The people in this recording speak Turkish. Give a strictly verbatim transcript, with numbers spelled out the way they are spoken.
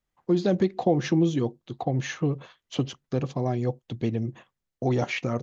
O yüzden pek komşumuz yoktu. Komşu çocukları falan yoktu benim o yaşlarda